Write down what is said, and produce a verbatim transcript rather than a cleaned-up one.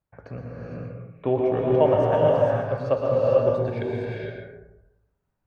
Acton, daughter of Thomas Hemmet of Sutton, Worcestershire.